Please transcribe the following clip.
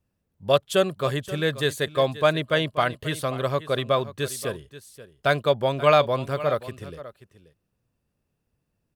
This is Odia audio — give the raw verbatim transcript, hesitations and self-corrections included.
ବଚ୍ଚନ୍ କହିଥିଲେ ଯେ ସେ କମ୍ପାନୀ ପାଇଁ ପାଣ୍ଠି ସଂଗ୍ରହ କରିବା ଉଦ୍ଦେଶ୍ୟରେ ତାଙ୍କ ବଙ୍ଗଳା ବନ୍ଧକ ରଖିଥିଲେ ।